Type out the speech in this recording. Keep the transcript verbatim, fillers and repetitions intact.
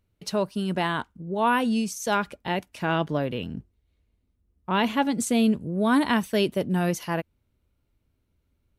talking about why you suck at carb loading. I haven't seen one athlete that knows how to